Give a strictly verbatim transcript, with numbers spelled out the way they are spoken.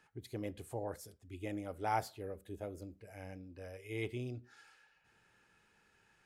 which came into force at the beginning of last year of two thousand eighteen.